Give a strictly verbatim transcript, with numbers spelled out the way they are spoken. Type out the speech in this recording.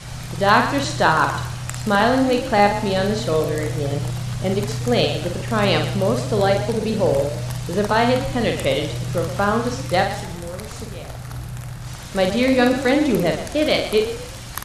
The doctor stopped, smilingly clapped me on the shoulder again, and explained with a triumph most delightful to behold, as if I had penetrated to the profoundest depths of mortal sagacity. My dear young friend, you have hit it. It